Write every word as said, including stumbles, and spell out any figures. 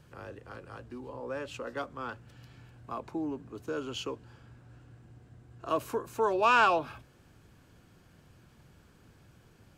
I, I, I do all that. So I got my, my pool of Bethesda. So uh, for, for a while,